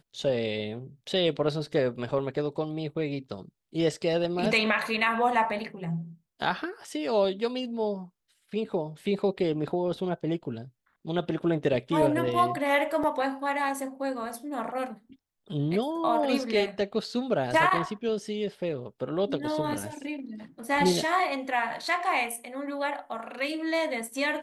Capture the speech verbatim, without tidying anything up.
Sí, sí, por eso es que mejor me quedo con mi jueguito. Y es que Y te además, imaginas vos la película. ajá, sí, o yo mismo finjo, finjo que mi juego es una película, una película Ay, interactiva no puedo de, creer cómo puedes jugar a ese juego. Es un horror. Es no, es que te horrible. acostumbras, al Ya, principio sí es feo, pero luego te no, es acostumbras. horrible. O sea, Mira, ya entra, ya caes en un lugar horrible, desierto.